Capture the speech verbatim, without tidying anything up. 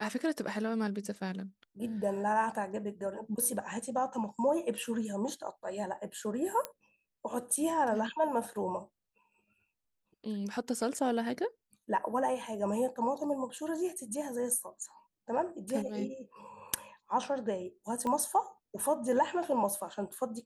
على فكرة تبقى حلوة مع البيتزا فعلا. جدا. لا لا هتعجبك، جرب. بصي بقى، هاتي بقى طماطمايه ابشريها، مش تقطعيها، لا ابشريها وحطيها على تمام. اللحمه المفرومه. أمم، بحط صلصة ولا حاجة؟ لا ولا اي حاجه، ما هي الطماطم المبشوره دي هتديها زي الصلصه. تمام، اديها تمام. ايه، عشر دقايق، وهاتي مصفى وفضي اللحمه في المصفى عشان تفضي